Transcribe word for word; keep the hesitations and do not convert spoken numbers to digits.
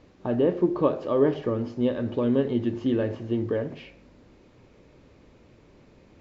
are there food courts or restaurants near Employment Agency Licensing Branch